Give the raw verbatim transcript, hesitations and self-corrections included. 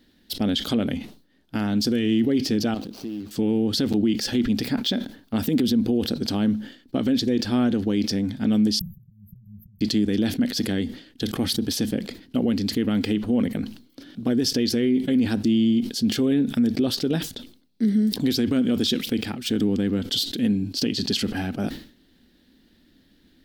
Spanish colony. And so they waited out at sea for several weeks hoping to catch it. And I think it was in port at the time, but eventually they tired of waiting. And on this they left Mexico to cross the Pacific, not wanting to go around Cape Horn again. By this stage, they only had the Centurion and the Gloucester left, mm-hmm. because they burnt the other ships they captured, or they were just in states of disrepair by that.